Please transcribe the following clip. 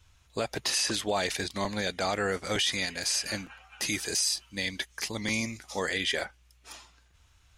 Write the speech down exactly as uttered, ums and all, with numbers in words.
Iapetus' wife is normally a daughter of Oceanus and Tethys, named Clymene or Asia.